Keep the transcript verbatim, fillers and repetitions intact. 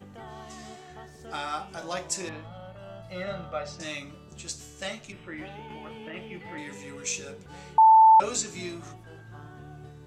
Uh, I'd like to end by saying just thank you for your support. Thank you for your viewership. Those of you